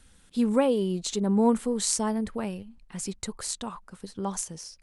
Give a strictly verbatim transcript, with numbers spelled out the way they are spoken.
He raged in a mournful, silent way as he took stock of his losses